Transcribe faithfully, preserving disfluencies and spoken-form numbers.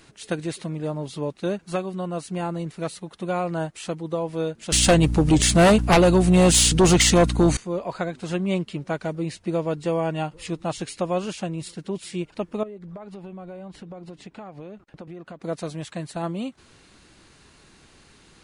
czterdzieści milionów złotych, zarówno na zmiany infrastrukturalne, przebudowy przestrzeni publicznej, ale również dużych środków o charakterze miękkim, tak aby inspirować działania wśród naszych stowarzyszeń, instytucji. To projekt bardzo wymagający, bardzo ciekawy. To wielka praca z mieszkańcami.